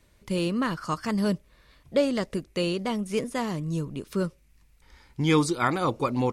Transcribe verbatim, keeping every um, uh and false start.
thế mà khó khăn hơn. Đây là thực tế đang diễn ra ở nhiều địa phương. Nhiều dự án ở quận một